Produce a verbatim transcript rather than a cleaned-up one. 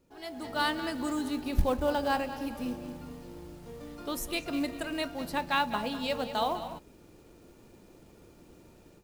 अपने दुकान में गुरुजी की फोटो लगा रखी थी, तो उसके एक मित्र ने पूछा, कहा भाई ये बताओ